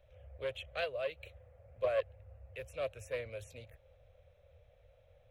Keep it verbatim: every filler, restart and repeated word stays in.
which I like, but it's not the same as sneak